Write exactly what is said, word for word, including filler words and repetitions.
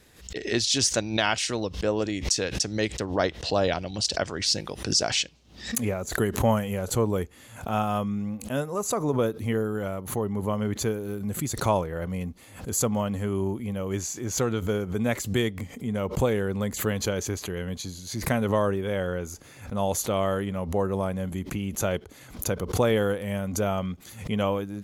is just the natural ability to to make the right play on almost every single possession. Yeah, that's a great point. Yeah, totally. Um, and let's talk a little bit here uh, before we move on, maybe to Napheesa Collier. I mean, as someone who, you know, is, is sort of the, the next big, you know, player in Lynx franchise history. I mean, she's she's kind of already there as an all-star, you know, borderline M V P type type of player. And, um, you know,